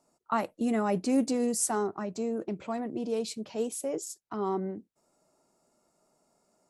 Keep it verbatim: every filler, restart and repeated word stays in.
I, you know, I do do some, I do employment mediation cases. Um,